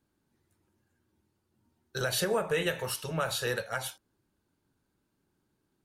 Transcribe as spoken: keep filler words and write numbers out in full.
La seva pell acostuma a ser aspra.